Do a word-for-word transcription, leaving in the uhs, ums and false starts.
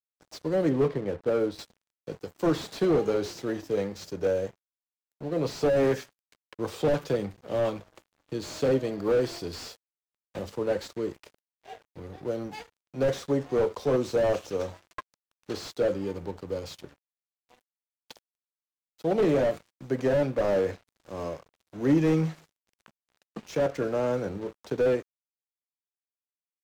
So we're going to be looking at those, at the first two of those three things today. We're going to save reflecting on his saving graces uh, for next week. When next week we'll close out uh, this study of the book of Esther. So let me uh, begin by uh, reading chapter nine, and today